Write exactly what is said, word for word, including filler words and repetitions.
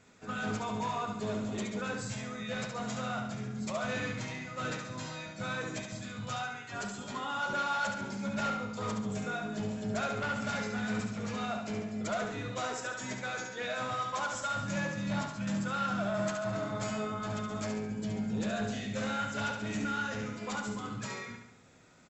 Походка и красивые глаза, своей милой улыбкой ты свела меня с ума. Да, ты когда-то пропускала, как прозрачная скала, родилась, а ты как дева под созвездием Тельца. Я тебя заклинаю, посмотри.